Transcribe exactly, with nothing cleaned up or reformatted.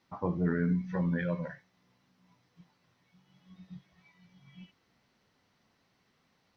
of the room from the other.